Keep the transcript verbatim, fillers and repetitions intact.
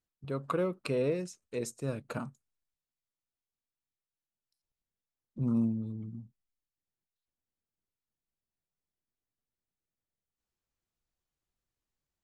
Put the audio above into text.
Yo creo que es este de acá. Mm,